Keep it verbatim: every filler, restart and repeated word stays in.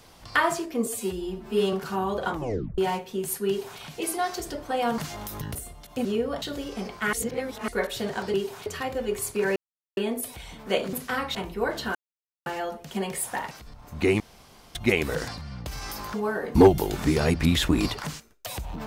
As you can see, being called a V I P suite is not just a play on it's you actually an accurate description of the type of experience that you and your child can expect. Game Gamer Word Mobile V I P Suite.